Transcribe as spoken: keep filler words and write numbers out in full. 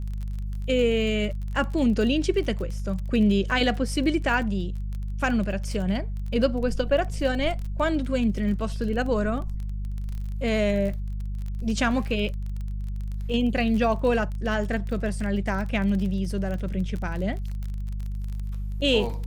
E appunto l'incipit è questo, quindi hai la possibilità di fare un'operazione e dopo questa operazione, quando tu entri nel posto di lavoro, eh, diciamo che entra in gioco la, l'altra tua personalità che hanno diviso dalla tua principale e oh.